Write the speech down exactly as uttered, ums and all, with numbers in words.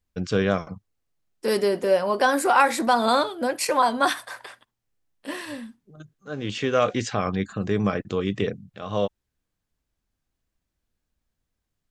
这样。对对对，我刚说二十磅，嗯，能吃完吗？那你去到一场，你肯定买多一点，然后